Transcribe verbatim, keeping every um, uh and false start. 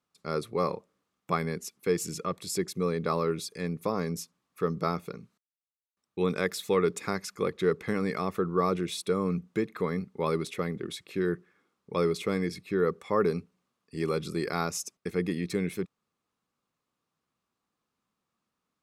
as well. Binance faces up to six million dollars in fines from BaFin. Well, an ex-Florida tax collector apparently offered Roger Stone Bitcoin while he was trying to secure while he was trying to secure a pardon. He allegedly asked, "If I get you two hundred fifty